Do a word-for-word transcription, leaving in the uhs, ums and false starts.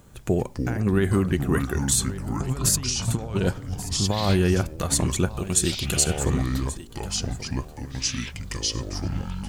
på Angry Hoodic Records. Varje, varje hjärta som släpper musik i kassettformat.